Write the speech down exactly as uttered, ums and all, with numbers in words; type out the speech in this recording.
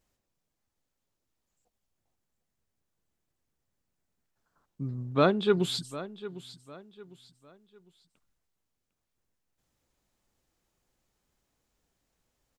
Bence bu sis- bence bu sis- bence bu sis- bence bu sis-